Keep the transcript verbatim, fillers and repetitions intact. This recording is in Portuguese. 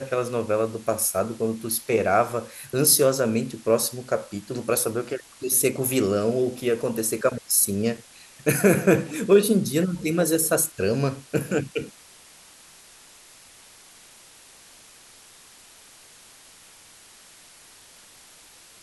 aquelas novelas do passado, quando tu esperava ansiosamente o próximo capítulo para saber o que ia acontecer com o vilão ou o que ia acontecer com a mocinha. Hoje em dia não tem mais essas tramas.